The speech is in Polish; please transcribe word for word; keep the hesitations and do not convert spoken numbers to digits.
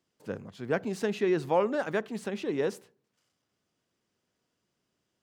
Znaczy w jakimś sensie jest wolny, a w jakimś sensie jest